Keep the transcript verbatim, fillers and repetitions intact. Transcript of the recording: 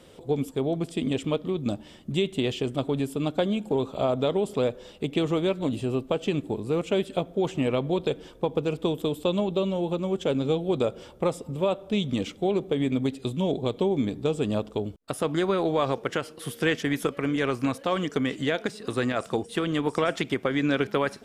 В Омскай обласці не шматлюдна. Дзеці яшчэ знаходзяцца на канікулах, а дарослыя, якія ўжо вярнуліся з адпачынку, завяршаюць апошнія работы па падрыхтоўцы устаноў да новага навучальнага года. Праз два тыдні школы павінны быць зноў гатовымі да заняткаў. Асаблівая ўвага падчас сустрэчы віцэ-прэм'ера з настаўнікамі якасць заняткаў. Сёння выкладчыкі павінны рыхтаваць